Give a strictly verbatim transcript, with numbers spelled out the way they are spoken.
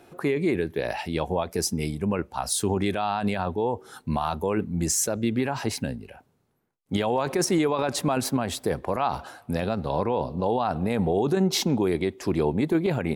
그에게 이르되 여호와께서 네 이름을 바수리라 아니하고 마골 미사빕이라 하시느니라. 여호와께서 이와 같이 말씀하시되 보라 내가 너로 너와 내 모든 친구에게 두려움이 되게 하리니